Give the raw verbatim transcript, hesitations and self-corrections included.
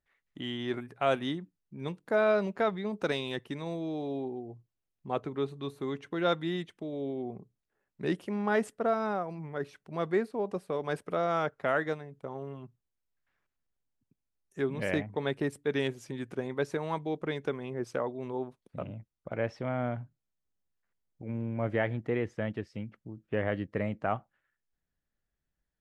E ali nunca, nunca vi um trem. Aqui no Mato Grosso do Sul, tipo, eu já vi, tipo, meio que mais pra, mais, tipo, uma vez ou outra só, mais pra carga, né? Então, eu não sei É, como é que é a experiência, assim, de trem. Vai ser uma boa pra mim também, vai ser algo novo, sabe? sim. Parece uma, uma viagem interessante, assim, tipo, viajar de trem e tal.